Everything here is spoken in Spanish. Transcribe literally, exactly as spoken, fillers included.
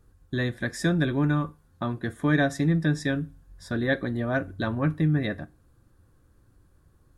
La infracción de alguno, aunque fuera sin intención, solía conllevar la muerte inmediata.